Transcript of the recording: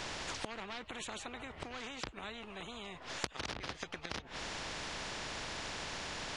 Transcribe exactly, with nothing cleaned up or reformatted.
और हमारे प्रशासन की कोई सुनवाई नहीं है।